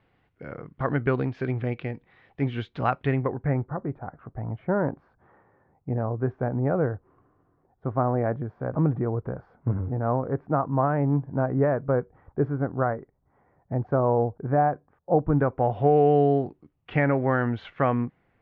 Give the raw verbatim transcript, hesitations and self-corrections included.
uh, apartment building sitting vacant. Things are just dilapidating, but we're paying property tax, we're paying insurance, you know, this, that, and the other. So finally I just said, I'm going to deal with this. Mm-hmm. You know, it's not mine, not yet, but this isn't right. And so that opened up a whole can of worms from